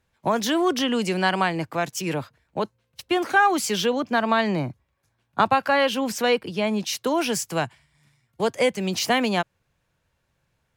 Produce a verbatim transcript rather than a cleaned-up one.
Вот живут же люди в нормальных квартирах. Вот в пентхаусе живут нормальные. А пока я живу в своей... Я ничтожество. Вот эта мечта меня...